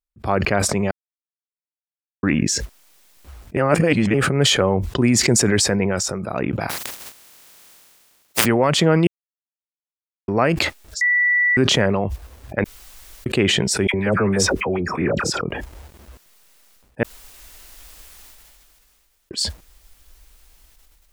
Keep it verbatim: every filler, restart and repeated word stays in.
podcasting app Breeze. You know, if you get from the show, please consider sending us some value back. If you're watching on YouTube, like the channel and notifications so you never miss a weekly episode.